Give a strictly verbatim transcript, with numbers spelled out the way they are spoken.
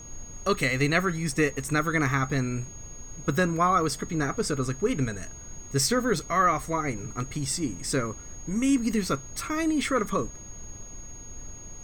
okay, they never used it, it's never going to happen. But then while I was scripting that episode, I was like, wait a minute, the servers are offline on P C, so maybe there's a tiny shred of hope.